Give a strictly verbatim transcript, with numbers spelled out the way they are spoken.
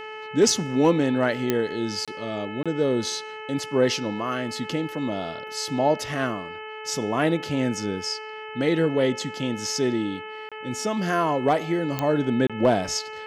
This woman right here is uh, one of those inspirational minds who came from a small town, Salina, Kansas, made her way to Kansas City, and somehow right here in the heart of the Midwest